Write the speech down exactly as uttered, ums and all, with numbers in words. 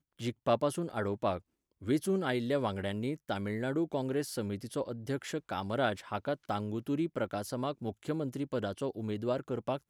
जिखपापसून आडावपाक, वेंचून आयिल्ल्या वांगड्यांनी तमिळनाडू काँग्रेस समितीचो अध्यक्ष कामराज हाका तांगुतुरी प्रकासमाक मुख्यमंत्रीपदाचो उमेदवार करपाक थारायलें.